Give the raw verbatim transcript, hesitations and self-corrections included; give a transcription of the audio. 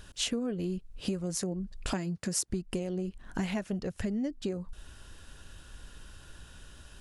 "Surely," he resumed, trying to speak gaily, "I haven't offended you."